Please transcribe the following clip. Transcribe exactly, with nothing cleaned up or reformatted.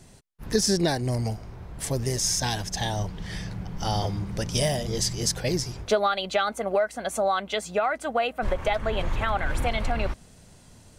This is not normal for this side of town. Um, but yeah, it's, it's crazy. Jelani Johnson works in a salon just yards away from the deadly encounter. San Antonio